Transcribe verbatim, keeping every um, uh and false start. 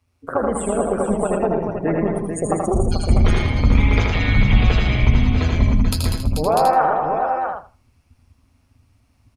Tradition, question pour les familles. Écoute, c'est parti. Voilà.